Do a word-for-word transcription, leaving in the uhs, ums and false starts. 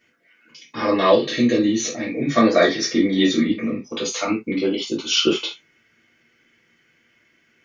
Arnauld hinterließ ein umfangreiches gegen Jesuiten und Protestanten gerichtetes Schrift.